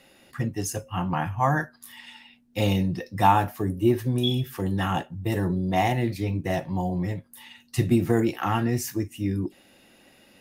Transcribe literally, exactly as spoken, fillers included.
Print this upon my heart. And God, forgive me for not better managing that moment. To be very honest with you,